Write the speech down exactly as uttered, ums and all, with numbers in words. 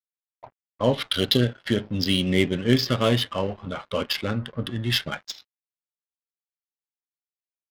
Auftritte führten sie neben Österreich auch nach Deutschland und in die Schweiz.